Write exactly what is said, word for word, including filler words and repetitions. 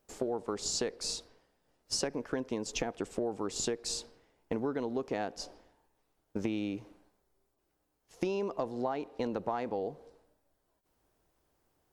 four, verse six. Second Corinthians chapter four, verse six. And we're going to look at the theme of light in the Bible